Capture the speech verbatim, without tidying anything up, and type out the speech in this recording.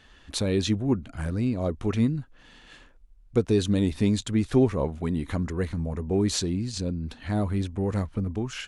"Say as you would, Ailie," I put in. "But there's many things to be thought of when you come to reckon what a boy sees and how he's brought up in the bush.